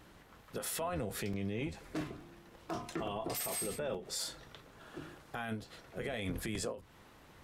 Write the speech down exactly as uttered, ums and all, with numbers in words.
The final thing you need are a couple of belts. And again, these are